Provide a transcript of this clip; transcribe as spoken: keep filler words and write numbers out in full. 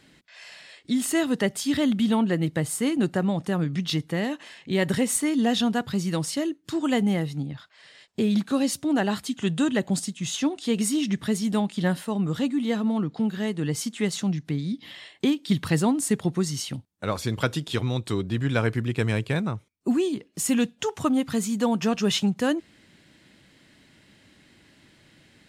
Ils servent à tirer le bilan de l'année passée, notamment en termes budgétaires, et à dresser l'agenda présidentiel pour l'année à venir. Et ils correspondent à l'article deux de la Constitution qui exige du président qu'il informe régulièrement le Congrès de la situation du pays et qu'il présente ses propositions. Alors c'est une pratique qui remonte au début de la République américaine ? Oui, c'est le tout premier président George Washington